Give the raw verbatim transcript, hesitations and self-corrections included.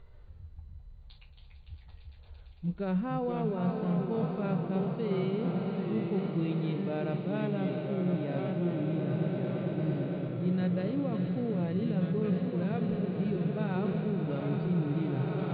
Mkahawa wa Sankofa Cafe uko kwenye barabara kuu ya Bunia. Inadaiwa kuwa Lila Golf Club ndiyo baa kubwa mjini Lila.